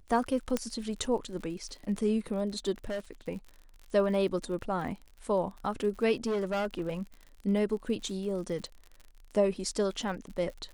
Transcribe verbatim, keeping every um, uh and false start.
Thalcave positively talked to the beast, and Thayuka understood perfectly, though unable to reply, for, after a great deal of arguing, the noble creature yielded, though he still champed the bit.